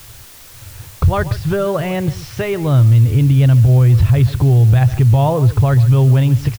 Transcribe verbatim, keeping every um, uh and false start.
Clarksville and Salem in Indiana boys high school basketball. It was Clarksville winning six